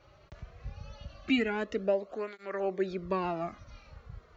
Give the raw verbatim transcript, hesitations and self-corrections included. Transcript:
пираты балконом роба ебала